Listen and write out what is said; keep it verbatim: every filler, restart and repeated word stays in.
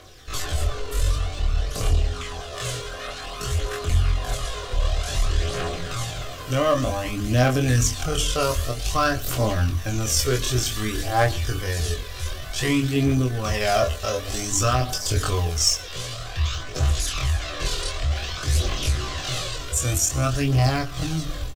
Normally, Nevin is pushed off the platform and the switch is reactivated, changing the layout of these obstacles. Since nothing happened,